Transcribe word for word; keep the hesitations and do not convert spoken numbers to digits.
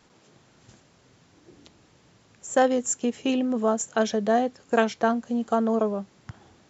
советский фильм вас ожидает гражданка никанорова